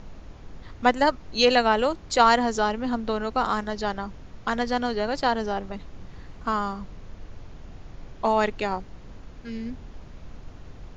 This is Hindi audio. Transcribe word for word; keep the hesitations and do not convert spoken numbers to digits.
मतलब ये लगा लो चार हजार में हम दोनों का आना जाना, आना जाना हो जाएगा चार हजार में। हाँ। और क्या। हम्म।